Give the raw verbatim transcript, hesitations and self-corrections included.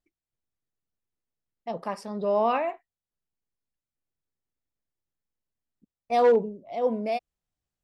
É o Caçandor, é o, é o